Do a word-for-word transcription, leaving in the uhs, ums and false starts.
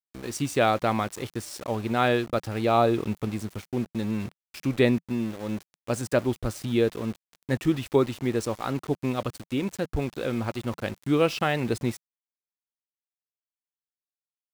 es hieß ja damals echtes Originalmaterial und von diesen verschwundenen Studenten und was ist da bloß passiert. Und natürlich wollte ich mir das auch angucken, aber zu dem Zeitpunkt ähm, hatte ich noch keinen Führerschein und das nächste